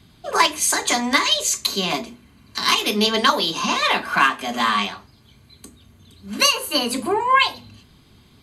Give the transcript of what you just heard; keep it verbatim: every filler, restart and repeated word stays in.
Like such a nice kid. I didn't even know he had a crocodile. This is great!